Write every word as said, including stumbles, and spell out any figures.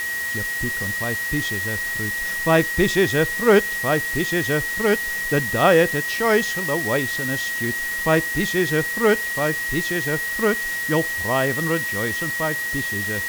You pick on five pieces of fruit, five pieces of fruit, five pieces of fruit, the diet a choice, the wise and astute. Five pieces of fruit, five pieces of fruit, you'll thrive and rejoice on five pieces of